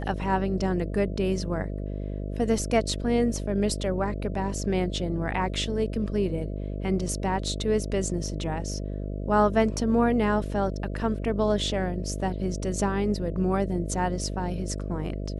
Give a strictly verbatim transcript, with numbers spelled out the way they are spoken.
of having done a good day's work, for the sketch plans for Mister Wackerbath's mansion were actually completed and dispatched to his business address, while Ventimore now felt a comfortable assurance that his designs would more than satisfy his client.